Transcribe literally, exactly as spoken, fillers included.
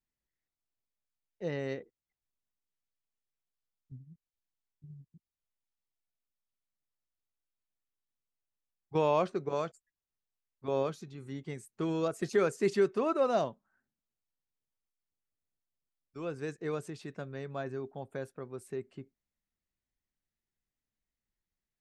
É, gosto, gosto, gosto de Vikings. Tu assistiu, assistiu tudo ou não? Duas vezes eu assisti também, mas eu confesso pra você que